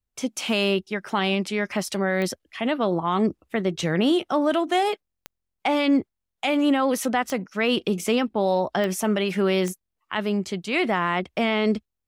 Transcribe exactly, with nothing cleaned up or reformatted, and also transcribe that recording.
to take your clients or your customers kind of along for the journey a little bit. And, and, you know, so that's a great example of somebody who is having to do that. And